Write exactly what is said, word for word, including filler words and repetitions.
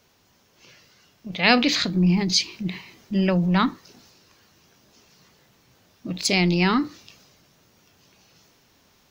وتعاودي تخدمي هانتي الاولى والثانيه